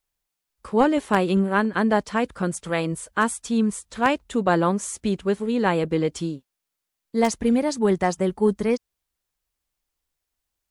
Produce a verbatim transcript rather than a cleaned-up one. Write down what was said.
Qualifying run under tight constraints as teams tried to balance speed with reliability. Las primeras vueltas del Q tres